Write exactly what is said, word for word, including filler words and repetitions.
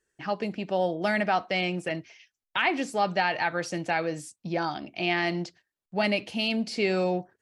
helping people learn about things. And I just loved that ever since I was young. And when it came to